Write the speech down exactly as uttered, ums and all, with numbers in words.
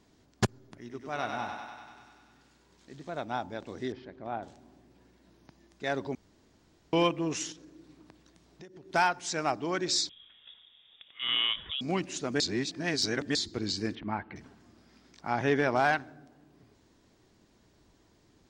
E do Paraná. E do Paraná, Beto Richa, claro. Quero cumprimentar todos, deputados, senadores, muitos também existem, né, vice-presidente Macri, a revelar